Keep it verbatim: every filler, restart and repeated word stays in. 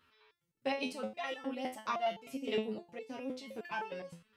በኢትዮጵያ ለሁለት አዳዲስ የቴሌኮም ኦፕሬተሮች ፍቃድ ለመስጠት